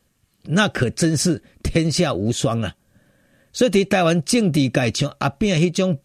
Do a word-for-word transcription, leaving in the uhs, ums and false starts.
那可真是天下无双啊！所以在台湾政治界像阿扁迄种